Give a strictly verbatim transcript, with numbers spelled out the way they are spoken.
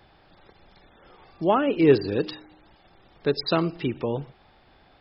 Why is it that some people